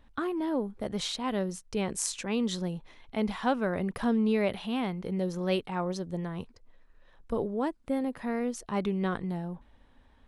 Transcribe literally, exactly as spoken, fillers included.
I know that the shadows dance strangely and hover and come near at hand in those late hours of the night. But what then occurs, I do not know.